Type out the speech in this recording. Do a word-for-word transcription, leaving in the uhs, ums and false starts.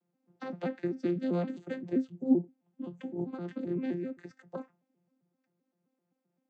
Ataques desde varios frentes, Wu no tuvo más remedio que escapar.